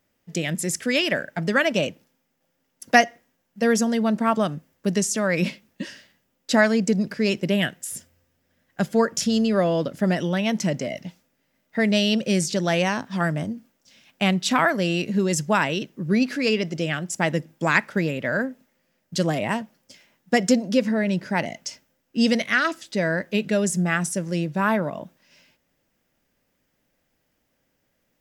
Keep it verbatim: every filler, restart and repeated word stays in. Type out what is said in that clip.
Dance's creator of the Renegade. But there is only one problem with this story. Charlie didn't create the dance. A fourteen-year-old from Atlanta did. Her name is Jalea Harmon. And Charlie, who is white, recreated the dance by the black creator, Jalea, but didn't give her any credit, even after it goes massively viral.